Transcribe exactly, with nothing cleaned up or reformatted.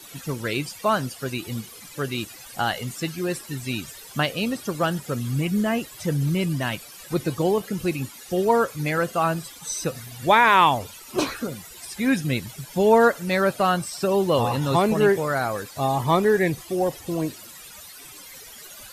to raise funds for the in, for the uh, insidious disease. My aim is to run from midnight to midnight with the goal of completing four marathons. So- wow. Excuse me. Four marathons solo in those twenty-four hours. one hundred four point